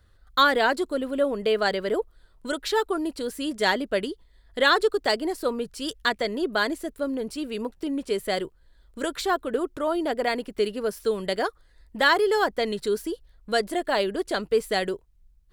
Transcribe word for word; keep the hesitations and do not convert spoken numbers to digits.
ఆ రాజు కొలువులో ఉండేవారెవరో వృక్షాకుణ్ణి చూసి జాలిపడి రాజుకు తగిన సొమ్మిచ్చి అతన్ని బానిసత్వం నుంచి విముక్తుణ్ణి చేశారు వృక్షాకుడు ట్రోయ్ నగరానికి తిరిగి వస్తూ ఉండగా దారిలో అతన్ని చూసి వజ్రకాయుడు చంపేశాడు.